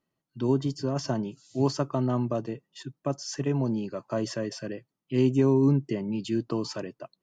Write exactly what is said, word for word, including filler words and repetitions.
同日朝に大阪難波で出発セレモニーが開催され、営業運転に充当された。